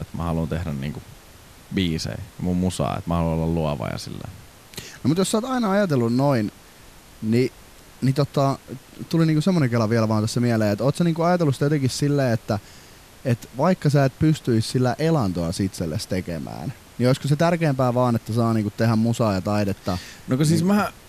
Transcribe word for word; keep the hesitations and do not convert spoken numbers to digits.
että mä haluan tehdä niinku biisejä, mun musaa, että mä haluan olla luova ja sillä. No mutta jos sä oot aina ajatellut noin, niin, niin tota, tuli niinku semmonen kela vielä vaan tässä mieleen, että oot sä niinku ajatellut sitä jotenkin silleen, että et vaikka sä et pystyis sillä elantoa itsellesi tekemään, niin olisiko se tärkeämpää vaan, että saa niinku tehdä musaa ja taidetta? No kun siis niin... mä,